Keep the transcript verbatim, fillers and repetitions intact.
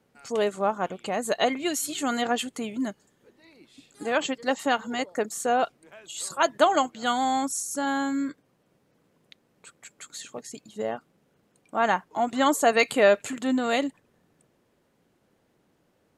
Vous pourrez voir à l'occasion. À lui aussi, j'en ai rajouté une. D'ailleurs, je vais te la faire mettre comme ça. Tu seras dans l'ambiance. Je crois que c'est hiver. Voilà, ambiance avec euh, pull de Noël.